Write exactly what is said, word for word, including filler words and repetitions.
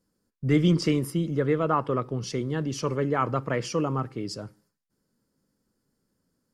De Vincenzi gli aveva dato la consegna di sorvegliar da presso la marchesa.